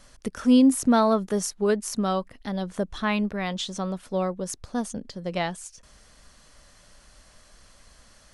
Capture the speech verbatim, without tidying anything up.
The clean smell of this wood smoke and of the pine branches on the floor was pleasant to the guest.